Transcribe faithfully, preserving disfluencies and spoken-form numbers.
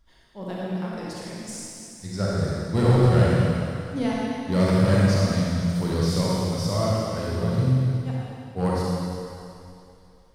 or that wouldn't have those dreams. Exactly. We're all creative. Yeah. You're either creating something for yourself on the side,